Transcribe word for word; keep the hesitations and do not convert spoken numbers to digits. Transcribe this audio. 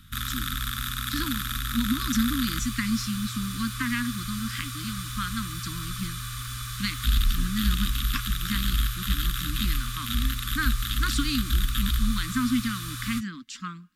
就是我我某种程度也是担心说，我大家如果都是海着用的话，那我们总有一天，对不对？我们那个会停不下，又有可能又停电了哈。那那所以我我我晚上睡觉我开着有窗。